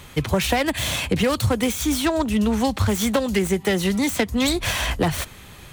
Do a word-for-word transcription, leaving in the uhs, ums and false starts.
l'année prochaine. Et puis autre décision du nouveau président des États-Unis cette nuit, la